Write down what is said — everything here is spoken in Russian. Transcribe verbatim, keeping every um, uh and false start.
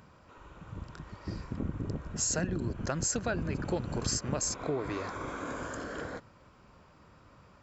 салют танцевальный конкурс московия